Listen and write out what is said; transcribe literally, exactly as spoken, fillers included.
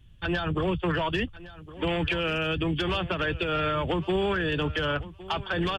Dernière grosse aujourd'hui. Donc, euh, donc demain, ça va être euh, repos et donc euh, après-demain,